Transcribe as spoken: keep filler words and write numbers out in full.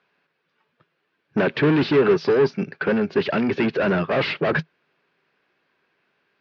Natürliche Ressourcen können sich angesichts einer rasch wachsenden